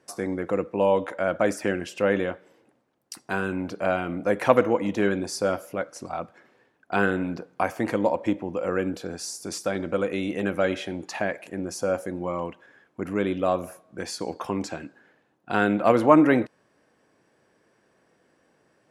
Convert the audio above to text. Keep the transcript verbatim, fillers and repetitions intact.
They've got a blog uh, based here in Australia, and um, they covered what you do in the Surf Flex Lab. And I think a lot of people that are into sustainability, innovation, tech in the surfing world would really love this sort of content. And I was wondering,